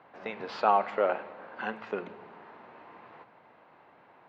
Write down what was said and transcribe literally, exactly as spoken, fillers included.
I think the Sartre anthem